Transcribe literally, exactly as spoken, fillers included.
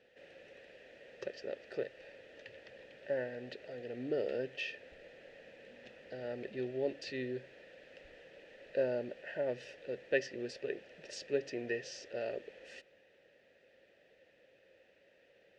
attach that clip, and I'm going to merge. Um, you'll want to um, have uh, basically we're split, splitting this uh,